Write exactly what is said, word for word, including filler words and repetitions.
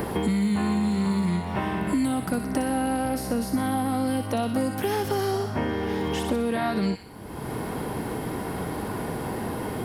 М-м-м. Но когда осознал, это был провал, что рядом